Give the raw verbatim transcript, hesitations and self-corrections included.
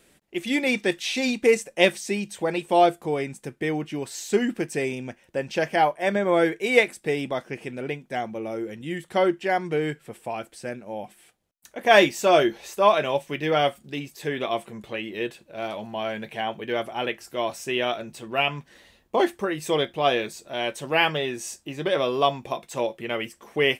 If you need the cheapest F C twenty-five coins to build your super team, then check out M M O E X P by clicking the link down below and use code Jambu for five percent off. Okay, so starting off, we do have these two that I've completed uh, on my own account. We do have Alex Garcia and Thuram. Both pretty solid players. Uh, Thuram is he's a bit of a lump up top. You know, he's quick,